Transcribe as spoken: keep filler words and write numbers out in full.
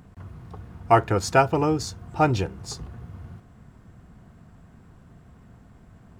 Arctostaphylos pungens.